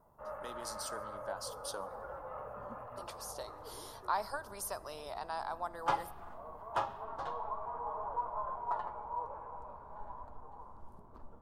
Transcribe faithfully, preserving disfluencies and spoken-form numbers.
maybe isn't serving you best, so... Interesting. I heard recently, and I, I wonder what you're...